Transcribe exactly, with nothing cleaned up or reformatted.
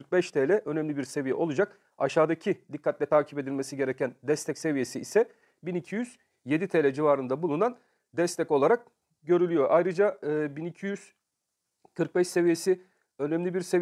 kırk beş TL önemli bir seviye olacak. Aşağıdaki dikkatle takip edilmesi gereken destek seviyesi ise bin iki yüz yedi TL civarında bulunan destek olarak görülüyor. Ayrıca bin iki yüz kırk beş seviyesi önemli bir seviye.